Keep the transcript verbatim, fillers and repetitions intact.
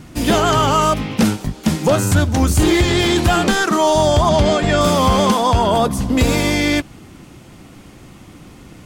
واسه بوسیدن رویات می